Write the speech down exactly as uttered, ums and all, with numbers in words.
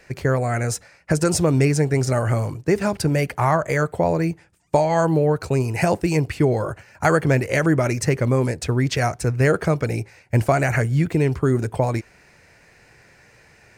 the Carolinas, has done some amazing things in our home. They've helped to make our air quality far more clean, healthy, and pure. I recommend everybody take a moment to reach out to their company and find out how you can improve the quality.